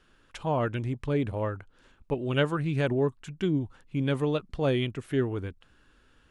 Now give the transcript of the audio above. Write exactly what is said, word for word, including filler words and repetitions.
hard and he played hard, but whenever he had work to do, he never let play interfere with it.